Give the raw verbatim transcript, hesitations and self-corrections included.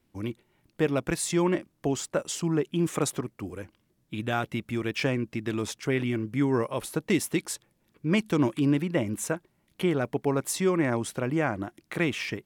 per la pressione posta sulle infrastrutture. I dati più recenti dell'Australian Bureau of Statistics mettono in evidenza che la popolazione australiana cresce